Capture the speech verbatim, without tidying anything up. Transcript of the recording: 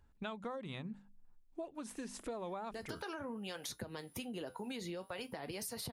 Now, Guardian, what was this fellow after? De totes les reunions que mantingui la comissió paritària